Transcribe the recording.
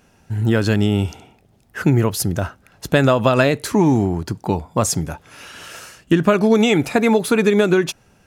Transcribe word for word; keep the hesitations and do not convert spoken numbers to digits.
여전히 흥미롭습니다. 스펜더 발레의 True 듣고 왔습니다. 일팔구구 님, 테디 목소리 들으며 늘